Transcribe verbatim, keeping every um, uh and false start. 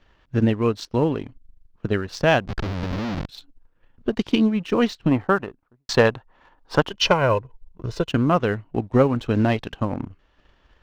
Then they rode slowly, for they were sad because of the news. But the king rejoiced when he heard it, for he said, "Such a child with such a mother will grow into a knight at home."